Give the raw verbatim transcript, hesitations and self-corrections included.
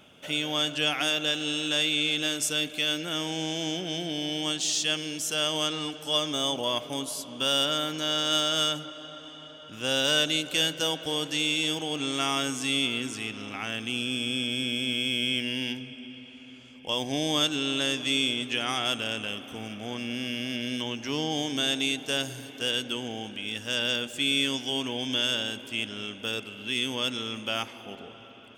وجعل الليل سكنا والشمس والقمر حسبانا ذلك تقدير العزيز العليم وهو الذي جعل لكم النجوم لتهتدوا بها في ظلمات البر والبحر